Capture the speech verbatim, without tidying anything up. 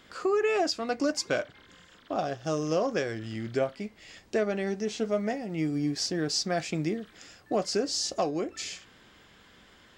Who it is from the Glitz Pit? Why, hello there, you ducky. Debonair dish of a man, you, you serious smashing dear. What's this? A witch?